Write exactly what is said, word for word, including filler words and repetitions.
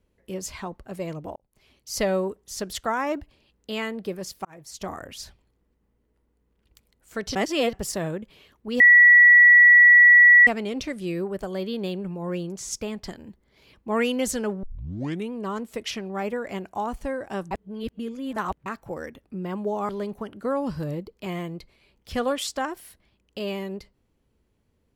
is help available. So subscribe and give us five stars. For today's episode, we have an interview with a lady named Maureen Stanton. Maureen is an award-winning nonfiction writer and author of Believe Backward, Memoir Delinquent Girlhood, and Killer Stuff, and